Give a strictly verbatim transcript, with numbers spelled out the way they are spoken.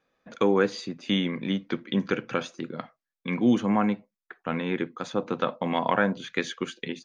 O S-i tiim liitub Intertrustiga ning uus omanik planeerib kasvatada oma arenduskeskust Eestis.